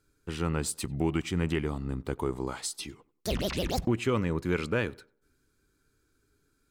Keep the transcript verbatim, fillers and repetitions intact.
Женность, будучи наделенным такой властью. Ученые утверждают,